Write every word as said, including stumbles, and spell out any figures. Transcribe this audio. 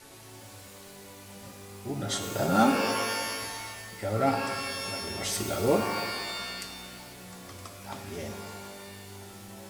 Una soldada. Y ahora la del oscilador. También.